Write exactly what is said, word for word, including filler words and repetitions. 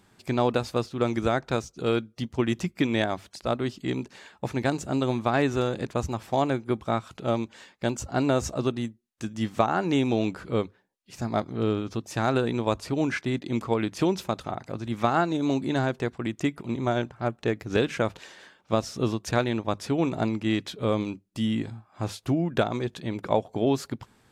genau das, was du dann gesagt hast, äh, die Politik genervt, dadurch eben auf eine ganz andere Weise etwas nach vorne gebracht, ähm, ganz anders, also die, die, die Wahrnehmung, äh, ich sag mal, äh, soziale Innovation steht im Koalitionsvertrag, also die Wahrnehmung innerhalb der Politik und innerhalb der Gesellschaft, was äh, soziale Innovation angeht, ähm, die hast du damit eben auch groß geprägt.